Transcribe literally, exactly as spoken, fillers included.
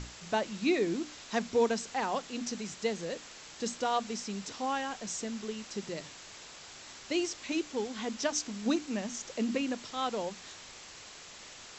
But you have brought us out into this desert to starve this entire assembly to death." These people had just witnessed and been a part of